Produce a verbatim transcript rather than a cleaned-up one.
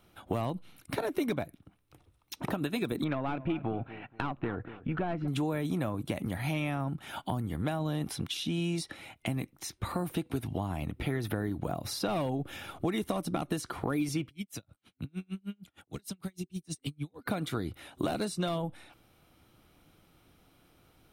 Well, kind of think about it. Come to think of it, you know, a lot of people out there, you guys enjoy, you know, getting your ham on your melon, some cheese, and it's perfect with wine. It pairs very well. So, what are your thoughts about this crazy pizza? Mm-hmm. What are some crazy pizzas in your country? Let us know.